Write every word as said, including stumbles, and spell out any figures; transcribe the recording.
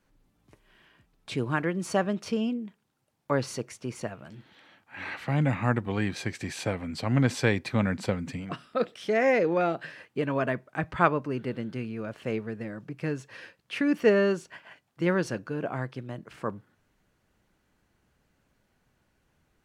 two hundred seventeen or sixty-seven? I find it hard to believe sixty-seven, so I'm going to say two hundred seventeen. Okay, well, you know what? I, I probably didn't do you a favor there, because truth is, there is a good argument for